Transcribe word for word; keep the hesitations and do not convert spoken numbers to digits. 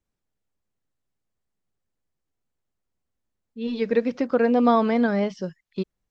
Y yo creo que estoy corriendo más o menos eso.